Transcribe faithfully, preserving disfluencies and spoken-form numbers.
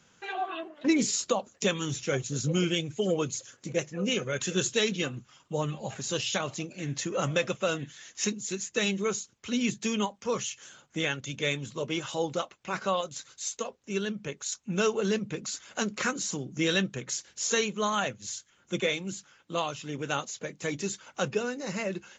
These stopped demonstrators moving forwards to get nearer to the stadium, one officer shouting into a megaphone, "Since it's dangerous, please do not push." The anti-games lobby hold up placards, "Stop the Olympics," "No Olympics," and "Cancel the Olympics," "Save lives." The games, largely without spectators, are going ahead